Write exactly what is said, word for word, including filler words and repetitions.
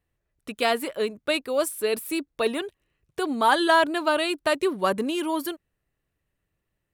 تکیاز أنٛدۍ پٔکۍ اوس سٲرِسٕے پلیُن تہٕ مل لارنہٕ ورٲے تتہ وۄدنی روزن۔